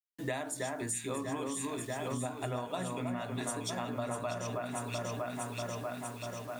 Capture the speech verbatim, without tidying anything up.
درسش بسیار رشد کرد و علاقه‌اش به مدرسه چند برابر شد.